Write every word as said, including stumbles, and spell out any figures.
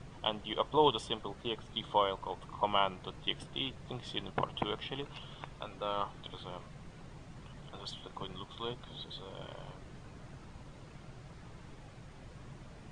and you upload a simple txt file called command.txt. I think it's in part two actually, and uh, there's a that's what the code looks like. This is a